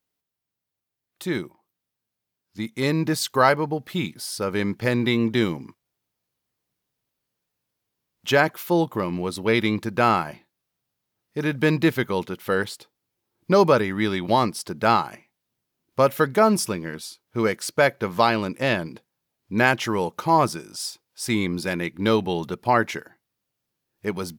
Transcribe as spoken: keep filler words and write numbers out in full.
two. The indescribable peace of impending doom. Jack Fulcrum was waiting to die. It had been difficult at first. Nobody really wants to die. But for gunslingers who expect a violent end, natural causes seems an ignoble departure. It was